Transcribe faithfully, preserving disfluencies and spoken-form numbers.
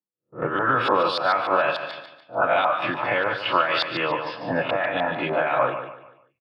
The river flows southwest about through Paris rice fields in the Kathmandu Valley.